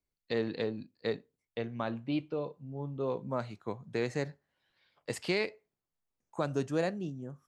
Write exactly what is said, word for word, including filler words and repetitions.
El, el, el, el maldito mundo mágico. Debe ser... Es que cuando yo era niño,